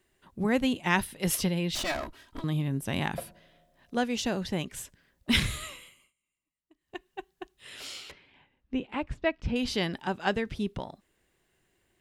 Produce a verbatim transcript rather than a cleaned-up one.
Where the F is today's show? Only he didn't say F. Love your show. Thanks. The expectation of other people